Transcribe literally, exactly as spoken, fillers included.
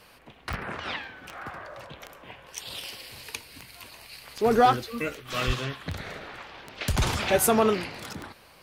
Someone dropped. Body there. Got someone.